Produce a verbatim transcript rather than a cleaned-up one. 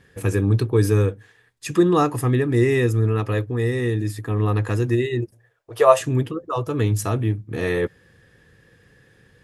Fazendo muita coisa, tipo, indo lá com a família mesmo, indo na praia com eles, ficando lá na casa deles. O que eu acho muito legal também, sabe?